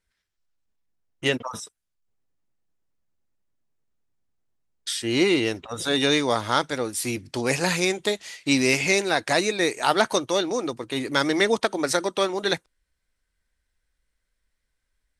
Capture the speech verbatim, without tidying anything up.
Y entonces, sí, entonces yo digo, ajá, pero si tú ves la gente y ves en la calle, le hablas con todo el mundo, porque a mí me gusta conversar con todo el mundo y les